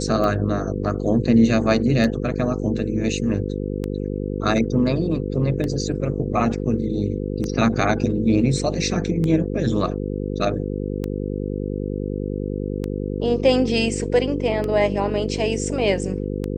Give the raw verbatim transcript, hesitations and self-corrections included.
salário na, na conta, ele já vai direto para aquela conta de investimento. Aí tu nem, tu nem precisa se preocupar, tipo, de, de sacar aquele dinheiro e só deixar aquele dinheiro preso lá, sabe? Entendi, super entendo, é realmente é isso mesmo.